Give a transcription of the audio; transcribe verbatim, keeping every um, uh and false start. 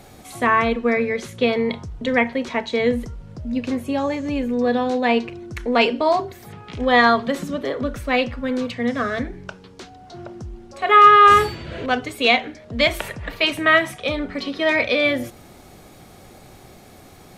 side where your skin directly touches, you can see all of these little like light bulbs. Well, this is what it looks like when you turn it on. Ta-da! Love to see it. This face mask in particular is